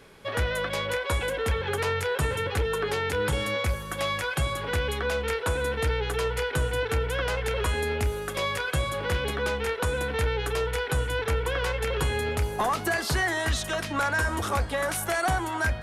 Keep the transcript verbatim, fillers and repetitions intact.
آتش عشقت منم، خاکسترم، نه